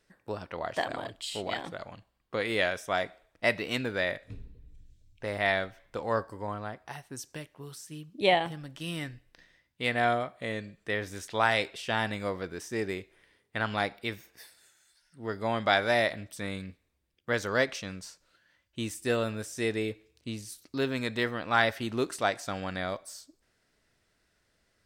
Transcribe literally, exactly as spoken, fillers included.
We'll have to watch that, that much. one. We'll watch yeah. that one. But yeah, it's like at the end of that, they have the Oracle going like, I suspect we'll see yeah. him again. You know, and there's this light shining over the city. And I'm like, if we're going by that and seeing resurrections, he's still in the city. He's living a different life. He looks like someone else.